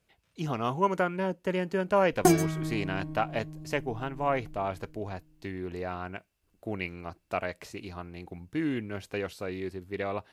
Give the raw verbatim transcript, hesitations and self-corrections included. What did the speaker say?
Ihanaa huomata näyttelijän työn taitavuus siinä, että, että se kun hän vaihtaa sitä puhetyyliään kuningattareksi ihan niin kuin pyynnöstä jossain YouTube-videolla,